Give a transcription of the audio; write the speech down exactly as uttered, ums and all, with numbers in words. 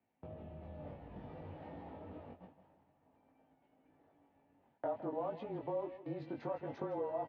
After launching your boat, ease the truck and trailer off